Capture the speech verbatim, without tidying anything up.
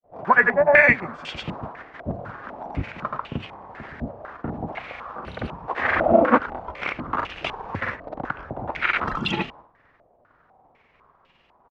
Play the game!